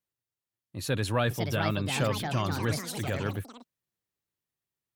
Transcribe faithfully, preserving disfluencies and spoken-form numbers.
He set his rifle down and shoved John's wrists together before